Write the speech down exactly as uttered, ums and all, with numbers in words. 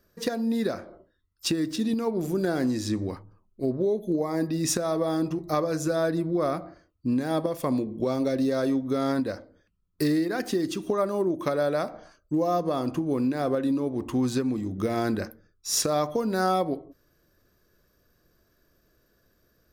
Kyannira kye kirina obuvunaanyizibwa obw'okuwandiisa abantu abazaalibwa n'abafa mu ggwanga lya Uganda era kye kikola n'olukalala lw'abantu bonna abalina obutuuze mu Uganda ssaako n'abo